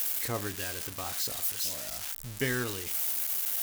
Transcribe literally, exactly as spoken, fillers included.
covered that at the box office. Oh, yeah. Barely.